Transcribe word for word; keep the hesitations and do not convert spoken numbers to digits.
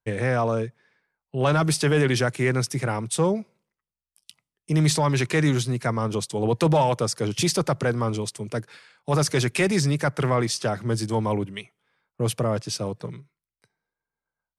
je, hej, ale len aby ste vedeli, že aký je jeden z tých rámcov. Inými slovami, že kedy už vzniká manželstvo, lebo to bola otázka, že čistota pred manželstvom. Tak otázka je, že kedy vzniká trvalý vzťah medzi dvoma ľuďmi. Rozprávajte sa o tom.